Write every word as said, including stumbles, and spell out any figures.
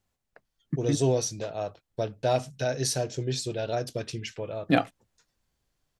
Oder Mhm. sowas in der Art. Weil da, da ist halt für mich so der Reiz bei Teamsportarten. Ja.